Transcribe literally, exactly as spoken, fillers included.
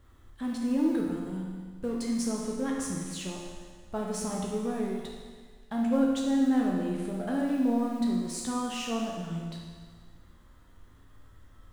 And the younger brother built himself a blacksmith shop by the side of a road, and worked there merrily from early morn till the stars shone at night.